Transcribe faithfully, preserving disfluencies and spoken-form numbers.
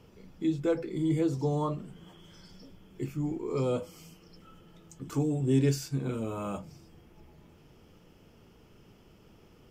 is that he has gone, if you uh, through various uh,